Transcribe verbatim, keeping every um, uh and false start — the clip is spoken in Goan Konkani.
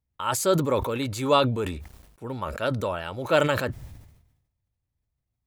आसत ब्रोकोली जिवाक बरी, पूण म्हाका दोळ्यामुखार नाका ती.